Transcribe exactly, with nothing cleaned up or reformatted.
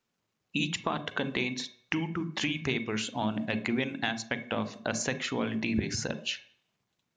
Each part contains two to three papers on a given aspect of asexuality research.